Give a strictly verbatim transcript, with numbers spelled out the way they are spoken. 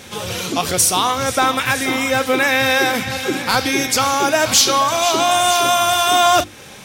آخه صاحبم علی ابن ابی طالب شد